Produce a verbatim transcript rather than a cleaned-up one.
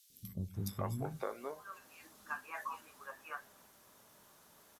Intentando. Transportando. Cambiar configuración.